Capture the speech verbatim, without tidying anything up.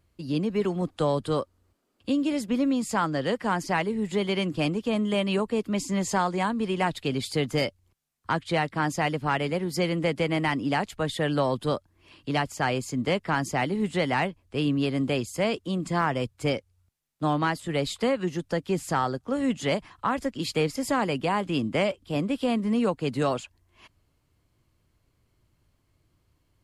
Yeni bir umut doğdu. İngiliz bilim insanları kanserli hücrelerin kendi kendilerini yok etmesini sağlayan bir ilaç geliştirdi. Akciğer kanserli fareler üzerinde denenen ilaç başarılı oldu. İlaç sayesinde kanserli hücreler, deyim yerinde ise intihar etti. Normal süreçte vücuttaki sağlıklı hücre artık işlevsiz hale geldiğinde kendi kendini yok ediyor.